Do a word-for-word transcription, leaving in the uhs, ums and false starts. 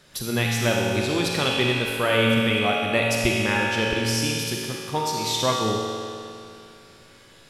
to the next level. He's always kind of been in the fray for being like the next big manager, but he seems to constantly struggle